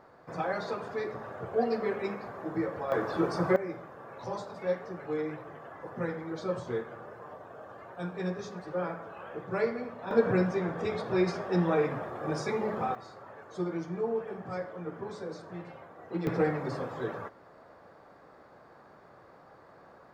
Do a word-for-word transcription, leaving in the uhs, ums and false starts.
Tire substrate, only where ink will be applied. So it's a very cost-effective way of priming your substrate. And in addition to that, the priming and the printing takes place in line in a single pass. So there is no impact on the process speed when you're priming the substrate.